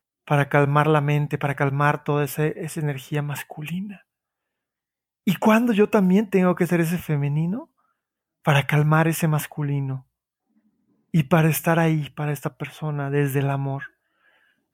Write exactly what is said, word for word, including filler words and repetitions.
para calmar la mente, para calmar toda esa, esa energía masculina. ¿Y cuándo yo también tengo que ser ese femenino? Para calmar ese masculino y para estar ahí para esta persona desde el amor.